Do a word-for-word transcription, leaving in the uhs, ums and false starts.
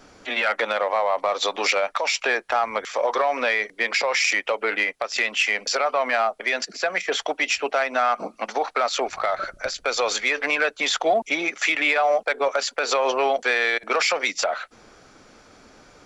Filia generowała bardzo duże koszty. Tam w ogromnej większości to byli pacjenci z Radomia, więc chcemy się skupić tutaj na dwóch placówkach. S P Z O Z w Wiedni Letnisku i filię tego S P Z O Z-u w Groszowicach.